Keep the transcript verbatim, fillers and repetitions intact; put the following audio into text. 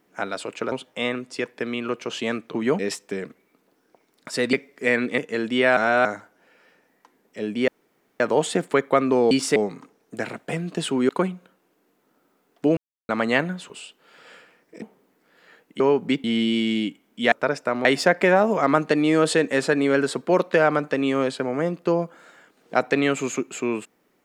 a las ocho de la noche en siete mil ochocientos. Este, se dio en el día, el día doce fue cuando hice, de repente subió Bitcoin. Boom, en la mañana. Sus, yo vi y, y hasta estamos, ahí se ha quedado, ha mantenido ese, ese nivel de soporte, ha mantenido ese momento, ha tenido sus, sus